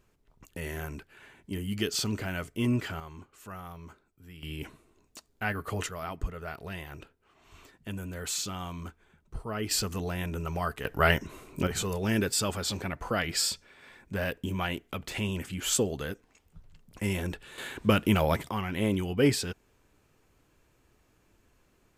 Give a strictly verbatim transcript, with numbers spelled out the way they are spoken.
and, you know, you get some kind of income from the agricultural output of that land. And then there's some price of the land in the market, right? Like, so the land itself has some kind of price that you might obtain if you sold it. And, but, you know, like on an annual basis,